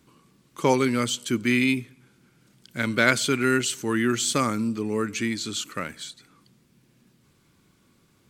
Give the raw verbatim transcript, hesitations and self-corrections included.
calling us to be ambassadors for your Son, the Lord Jesus Christ.